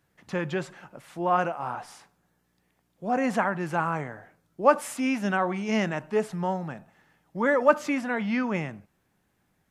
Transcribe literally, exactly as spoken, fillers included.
to just flood us. What is our desire? What season are we in at this moment? Where, what season are you in?